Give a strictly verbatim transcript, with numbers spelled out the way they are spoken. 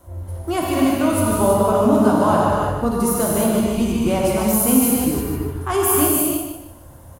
Minha filha me trouxe de volta para o mundo agora, quando disse também que piriguete não sente frio. Aí sim,